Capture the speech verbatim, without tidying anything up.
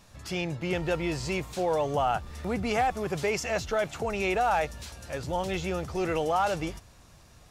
B M W Z four a lot. We'd be happy with a base S-Drive twenty-eight i as long as you included a lot of the